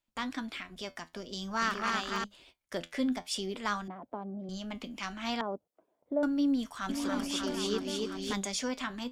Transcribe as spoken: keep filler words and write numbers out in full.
ตั้งคำถามเกี่ยวกับตัวเองว่าอะไรเกิดขึ้นกับชีวิตเรานะตอนนี้มันถึงทำให้เราเริ่มไม่มีความสุขในชีวิตมันจะช่วยทำให้